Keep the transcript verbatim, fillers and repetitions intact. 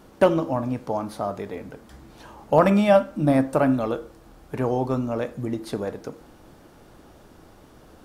പെട്ടെന്ന് ഉണങ്ങിപ്പോകാൻ സാധ്യതയുണ്ട്. ഉണങ്ങിയ നേത്രങ്ങൾ രോഗങ്ങളെ വിളിച്ചു വരുത്തും.